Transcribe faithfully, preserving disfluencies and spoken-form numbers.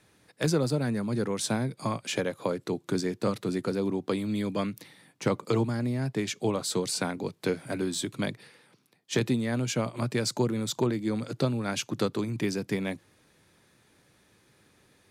Ezzel az aránnyal Magyarország a sereghajtók közé tartozik az Európai Unióban, csak Romániát és Olaszországot előzzük meg. Settényi János, a Matthias Corvinus Kollégium Tanuláskutató Intézetének